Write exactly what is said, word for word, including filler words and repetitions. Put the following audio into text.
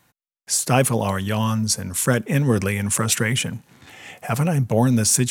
stifle our yawns, and fret inwardly in frustration. Haven't I borne the situation